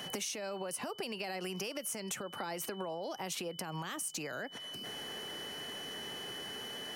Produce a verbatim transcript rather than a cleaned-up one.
The show was hoping to get Eileen Davidson to reprise the role as she had done last year.